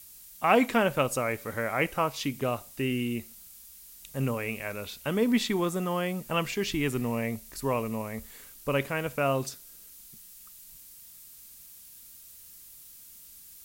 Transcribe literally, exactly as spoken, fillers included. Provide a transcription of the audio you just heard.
I kind of felt sorry for her. I thought she got the annoying edit, and maybe she was annoying, and I'm sure she is annoying because we're all annoying, but I kind of felt